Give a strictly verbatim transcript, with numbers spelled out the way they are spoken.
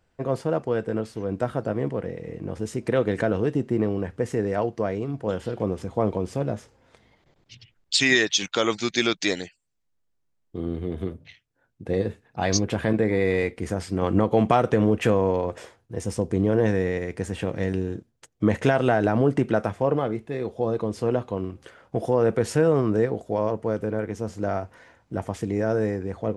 En consola puede tener su ventaja también, porque no sé si creo que el Call of Duty tiene una especie de auto-aim, puede ser cuando se juegan consolas. Sí, de hecho, el Call of Duty lo tiene. Ujú. De- hay mucha gente que quizás no, no comparte mucho esas opiniones de, qué sé yo, el mezclar la, la multiplataforma, ¿viste? Un juego de consolas con un juego de P C donde un jugador puede tener quizás la, la facilidad de, de jugar